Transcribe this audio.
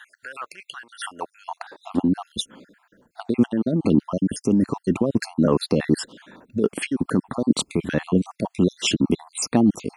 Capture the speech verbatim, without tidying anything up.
There are three planets on the world I love most. In London, I lived in the cottage world in those days, but few complaints prevail of the population being scanty.